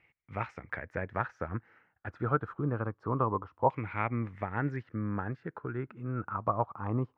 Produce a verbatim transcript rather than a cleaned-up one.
Wachsamkeit, seid wachsam. Als wir heute früh in der Redaktion darüber gesprochen haben, waren sich manche KollegInnen aber auch einig,